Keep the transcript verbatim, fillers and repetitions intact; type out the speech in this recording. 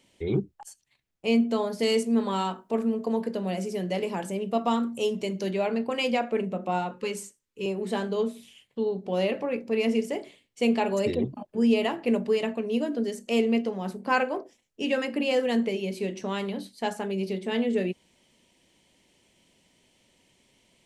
Sí. Entonces mi mamá por fin como que tomó la decisión de alejarse de mi papá e intentó llevarme con ella, pero mi papá pues eh, usando su poder, por- podría decirse, se encargó de que Sí. no pudiera, que no pudiera conmigo, entonces él me tomó a su cargo y yo me crié durante dieciocho años, o sea, hasta mis dieciocho años yo viví